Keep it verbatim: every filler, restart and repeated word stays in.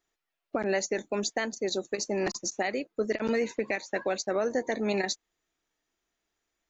Quan les circumstàncies ho fessin necessari, podrà modificar-se qualsevol determinació.